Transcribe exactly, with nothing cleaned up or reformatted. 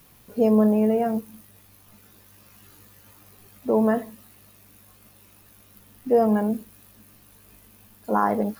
พิมพ์วันนี้หรือยังรู้ไหมเรื่องนั้นกลายเป็น